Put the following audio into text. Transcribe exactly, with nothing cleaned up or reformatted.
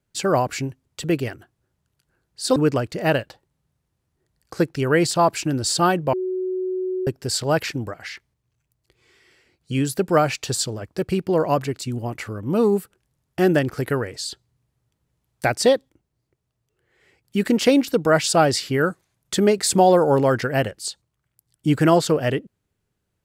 eraser option to begin. So we would like to edit. Click the Erase option in the sidebar. Click the Selection brush. Use the brush to select the people or objects you want to remove, and then click Erase. That's it. You can change the brush size here to make smaller or larger edits. You can also edit